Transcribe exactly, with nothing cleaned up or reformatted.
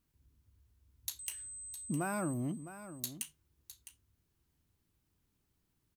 márùn-ún márùn-ún